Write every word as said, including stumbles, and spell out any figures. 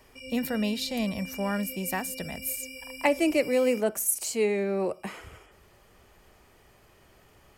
information informs these estimates? I think it really looks to